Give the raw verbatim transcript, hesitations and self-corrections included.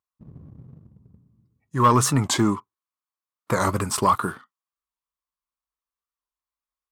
You are listening to The Evidence Locker.